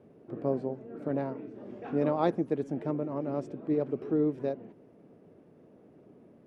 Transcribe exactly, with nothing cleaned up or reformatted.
proposal for now. You know, I think that it's incumbent on us to be able to prove that